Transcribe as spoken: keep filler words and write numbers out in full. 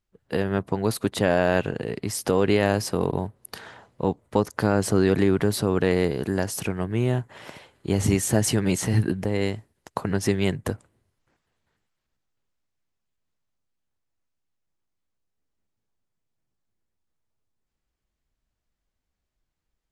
eh, me pongo a escuchar eh, historias o, o podcasts, audiolibros sobre la astronomía y así sacio mi sed de conocimiento.